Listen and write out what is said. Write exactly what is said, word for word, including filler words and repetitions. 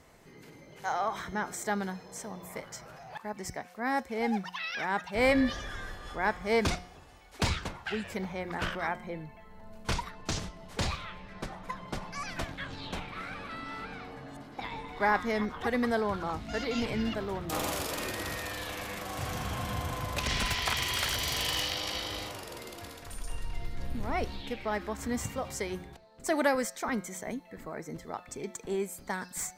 Oh, I'm out of stamina. So unfit. Grab this guy. Grab him. Grab him. Grab him. Weaken him and grab him. Grab him. Put him in the lawnmower. Put him in the lawnmower. Right. Goodbye, Botanist Flopsy. So what I was trying to say before I was interrupted is that